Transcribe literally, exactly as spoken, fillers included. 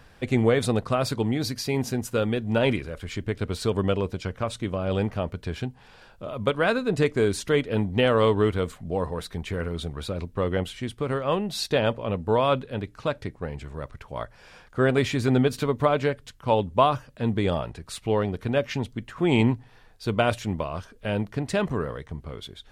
Making waves on the classical music scene since the mid nineties after she picked up a silver medal at the Tchaikovsky violin competition. Uh, but rather than take the straight and narrow route of warhorse concertos and recital programs, she's put her own stamp on a broad and eclectic range of repertoire. Currently, she's in the midst of a project called Bach and Beyond, exploring the connections between Sebastian Bach and contemporary composers.